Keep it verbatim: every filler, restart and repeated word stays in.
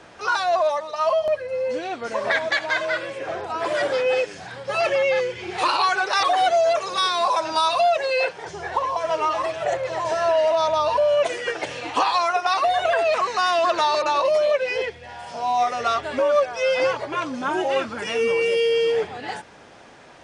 Lord, Lord. Lord, Lord, Lord.